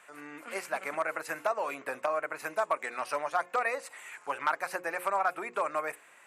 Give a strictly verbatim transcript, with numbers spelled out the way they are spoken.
es la que hemos representado o intentado representar porque no somos actores, pues marcas el teléfono gratuito nueve